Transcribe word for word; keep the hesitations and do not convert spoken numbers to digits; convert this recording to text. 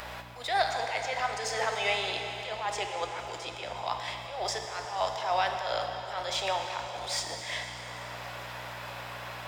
我觉得很感谢他们，就是他们愿意电话借给我打国际电话，因为我是打到台湾的银行的信用卡公司。